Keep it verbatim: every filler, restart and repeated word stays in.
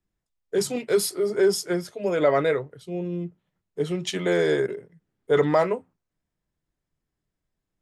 Es un, es, es, es, es como del habanero. Es un, es un chile hermano.